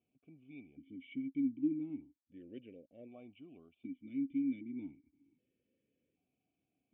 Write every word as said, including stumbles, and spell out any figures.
Convenience of shopping Blue Nile, the original online jeweler since nineteen ninety-nine.